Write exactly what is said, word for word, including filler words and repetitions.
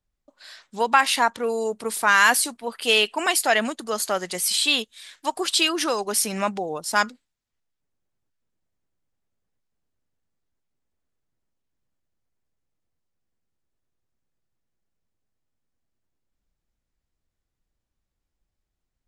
Vou baixar pro, pro fácil, porque como a história é muito gostosa de assistir, vou curtir o jogo, assim, numa boa, sabe?